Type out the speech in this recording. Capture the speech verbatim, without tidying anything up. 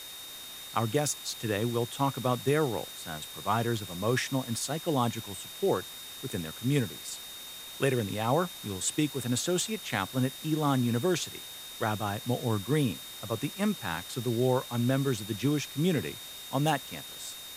Our guests today will talk about their roles as providers of emotional and psychological support within their communities. Later in the hour, we will speak with an associate chaplain at Elon University, Rabbi Maor Green, about the impacts of the war on members of the Jewish community on that campus.